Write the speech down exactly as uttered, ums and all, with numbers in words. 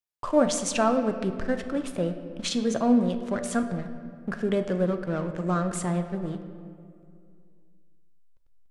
Of course, Estralla would be perfectly safe if she was only at Fort Sumter, concluded the little girl with a long sigh of relief.